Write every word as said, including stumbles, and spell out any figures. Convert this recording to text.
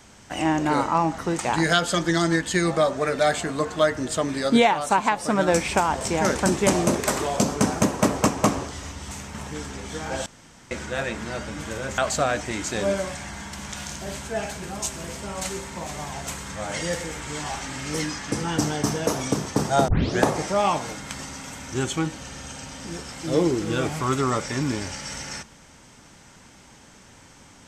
And uh, I'll include that. Do you have something on there too about what it actually looked like and some of the other yes, shots? Yes, I have some like of those shots, yeah, Good. from Jenny. That ain't nothing. That's outside piece, isn't it? Well, that's cracking off. That's all this part off. Right. If it's rotten, we line like that one. Uh, That's the problem. This one? Oh, yeah, further up in there.